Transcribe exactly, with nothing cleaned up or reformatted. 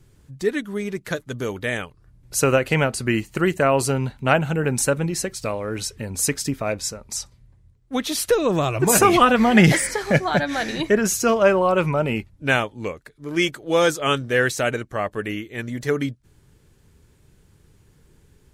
did agree to cut the bill down. So that came out to be three thousand nine hundred seventy-six dollars and sixty-five cents. Which is still a lot of money. It's a lot of money. It's still a lot of money. It is still a lot of money. Now, look, the leak was on their side of the property, and the utility